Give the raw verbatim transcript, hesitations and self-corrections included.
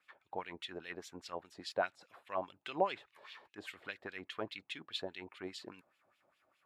according to the latest insolvency stats from Deloitte. This reflected a twenty-two percent increase in